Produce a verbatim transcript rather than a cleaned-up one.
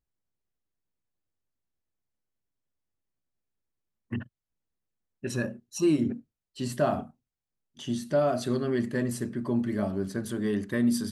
E se- Sì, ci sta, ci sta. Secondo me il tennis è più complicato, nel senso che il tennis